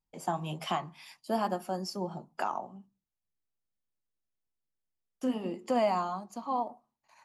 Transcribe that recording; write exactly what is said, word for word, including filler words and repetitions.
上面看，就是他的分数很高。对对啊，之后。